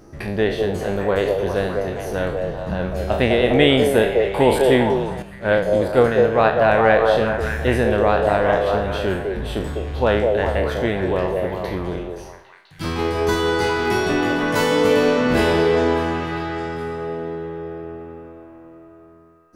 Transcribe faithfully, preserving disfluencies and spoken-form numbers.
conditions and the way it's presented. So um, I think it means that course two uh, was going in the right direction, is in the right direction, and should, should play uh, extremely well for the two weeks.